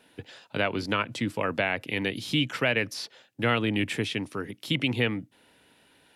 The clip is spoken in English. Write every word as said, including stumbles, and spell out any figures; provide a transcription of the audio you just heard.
That was not too far back. And he credits Gnarly Nutrition for keeping him